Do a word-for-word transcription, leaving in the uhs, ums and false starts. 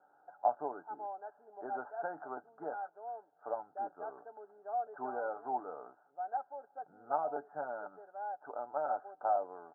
Authority is a sacred gift from people to their rulers, not a chance to amass power